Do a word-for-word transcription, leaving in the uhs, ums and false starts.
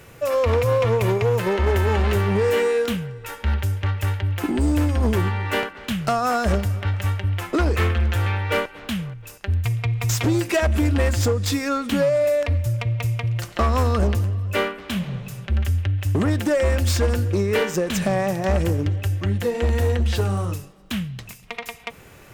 So children, oh, redemption is at hand. Redemption.